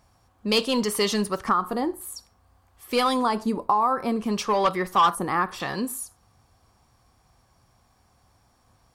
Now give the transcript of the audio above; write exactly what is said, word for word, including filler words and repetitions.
making decisions with confidence, feeling like you are in control of your thoughts and actions,